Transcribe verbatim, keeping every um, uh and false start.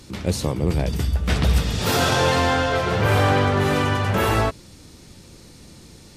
عصام الغالي.